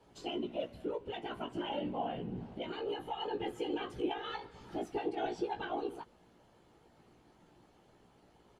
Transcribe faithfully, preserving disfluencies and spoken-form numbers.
ständige Flugblätter verteilen wollen. Wir haben hier vorne ein bisschen Material, das könnt ihr euch hier bei uns